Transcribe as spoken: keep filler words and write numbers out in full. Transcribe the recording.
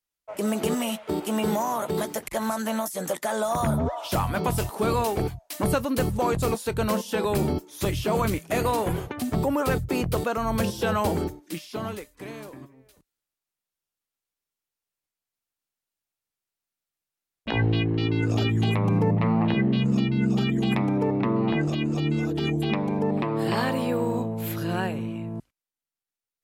Gimme, gimme, gimme more. Me estoy quemando y no siento el calor. Ya me pasa el juego. No sé dónde voy, solo sé que no llego. Soy yo en mi ego. Como y repito, pero no me lleno. Y yo no le creo. Radio frei.